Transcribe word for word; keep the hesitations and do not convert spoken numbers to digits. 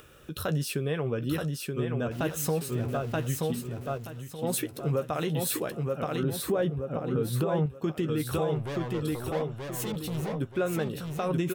traditionnel, on va dire, traditionnel, on n'a pas de sens, n'a pas de sens, n'a pas de sens. Ensuite, on va parler du swipe. On va parler du swipe, on va parler du swipe côté de l'écran, côté de l'écran. C'est utilisé de plein de manières. Par défaut,